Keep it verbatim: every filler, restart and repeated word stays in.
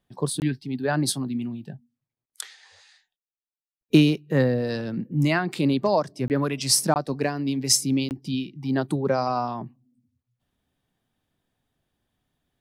nel corso degli ultimi due anni sono diminuite. E eh, neanche nei porti abbiamo registrato grandi investimenti di natura